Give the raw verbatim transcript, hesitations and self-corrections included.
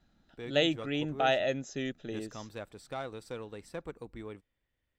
Lay Green by Ensu, please. This comes after Skyless settled a separate opioid